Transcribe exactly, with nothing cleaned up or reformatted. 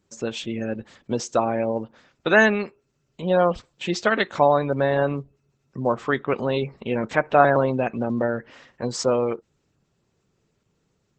that she had misdialed. But then, you know, she started calling the man more frequently, you know, kept dialing that number. And so